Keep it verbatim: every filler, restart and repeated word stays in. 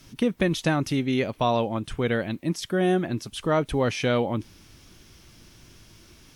give Pinchtown T V a follow on Twitter and Instagram, and subscribe to our show on